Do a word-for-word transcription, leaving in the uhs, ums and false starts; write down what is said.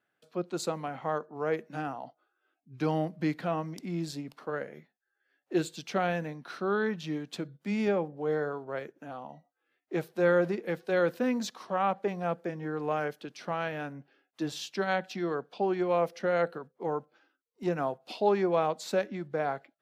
put this on my heart right now. Don't become easy prey. Is to try and encourage you to be aware right now. If there are the, if there are things cropping up in your life to try and distract you or pull you off track or, or you know, pull you out, set you back,